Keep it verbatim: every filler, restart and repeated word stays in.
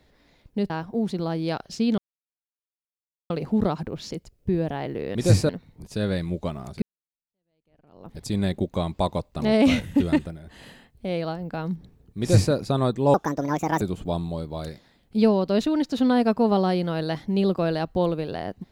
nyt tämä uusi laji ja siinä oli hurahdus sit pyöräilyyn. Miten se, se vei mukanaan? Että sinne ei kukaan pakottanut ei. tai työntänyt? Ei lainkaan. Miten sä sanoit, loukkaantuminen oli se rasitusvammoja vai? Joo, toi suunnistus on aika kova laji noille nilkoille ja polville.